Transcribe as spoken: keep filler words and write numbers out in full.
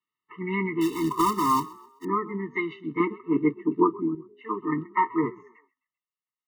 Community and Grono, an organization dedicated to working with children at risk.